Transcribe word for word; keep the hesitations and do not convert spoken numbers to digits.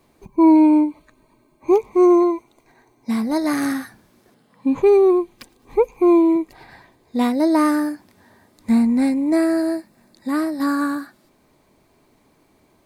哼哼哼，啦啦啦，哼哼哼哼，啦啦啦，啦啦啦啦啦。